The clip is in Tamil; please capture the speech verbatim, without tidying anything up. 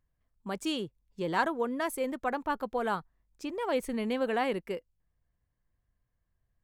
மச்சி, எல்லாரும் ஒன்னா சேர்ந்து படம் பாக்க போலாம். சின்ன வயசு நினைவுகளா இருக்கு.